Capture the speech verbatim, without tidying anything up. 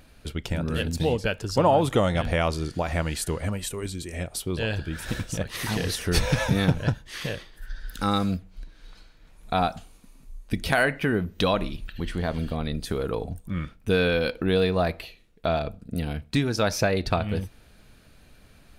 because we count. Yeah, it's more about design. When I was growing up, yeah. houses like how many stories? How many stories is your house? It was yeah. like the big thing. Yeah, like, that was true. Yeah. yeah. yeah. Um. Uh. The character of Dottie, which we haven't gone into at all, mm. the really like, uh, you know, do as I say type mm. of